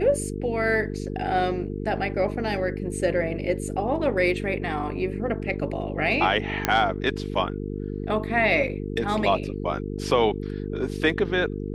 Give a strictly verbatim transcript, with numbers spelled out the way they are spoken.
new sport um, that my girlfriend and I were considering. It's all the rage right now. You've heard of pickleball, right? I have. It's fun. Okay. It's tell me. Lots of fun. So think of it